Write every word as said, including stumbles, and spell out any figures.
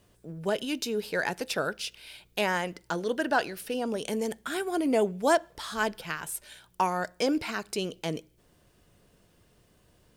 what you do here at the church and a little bit about your family. And then I want to know what podcasts are impacting and